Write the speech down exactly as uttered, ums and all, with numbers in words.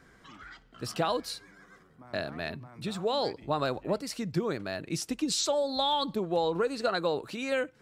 The scouts? Uh, man, just wall. What is he doing, man? It's taking so long to wall. Reddy's gonna go here.